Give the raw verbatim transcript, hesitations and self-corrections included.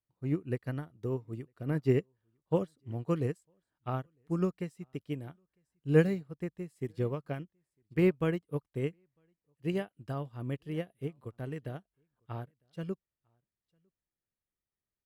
ᱦᱩᱭᱩᱜ ᱞᱮᱠᱟᱱᱟᱜ ᱫᱚ ᱦᱩᱭᱩᱜ ᱠᱟᱱᱟ ᱡᱮ ᱦᱚᱨᱥ ᱢᱚᱝᱜᱚᱞᱮᱥ ᱟᱨ ᱯᱩᱞᱚᱠᱮᱥᱤ ᱛᱤᱠᱤᱱᱟᱜ ᱞᱟᱹᱲᱦᱟᱹᱭ ᱦᱚᱛᱮᱛᱮ ᱥᱤᱨᱡᱟᱹᱣ ᱟᱠᱟᱱ ᱵᱮᱵᱟᱹᱲᱤᱡ ᱚᱠᱛᱮ ᱨᱮᱭᱟᱜ ᱫᱟᱣ ᱦᱟᱢᱮᱴ ᱨᱮᱭᱟᱜ ᱮ ᱜᱚᱴᱟ ᱞᱮᱫᱟ ᱟᱨ ᱪᱟᱞᱩᱠ